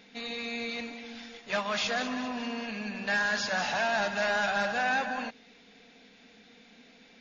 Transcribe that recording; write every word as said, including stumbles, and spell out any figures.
يغشى الناس هذا عذاب